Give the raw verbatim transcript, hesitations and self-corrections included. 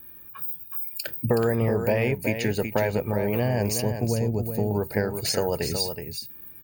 Burraneer Bay features a private marina and slipway with full repair facilities.